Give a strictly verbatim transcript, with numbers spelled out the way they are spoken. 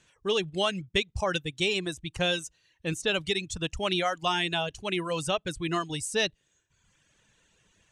really one big part of the game is because instead of getting to the twenty-yard line, uh, twenty rows up as we normally sit,